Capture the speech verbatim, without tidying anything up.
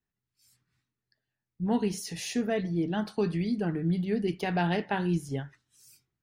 Maurice Chevalier l'introduit dans le milieu des cabarets parisiens.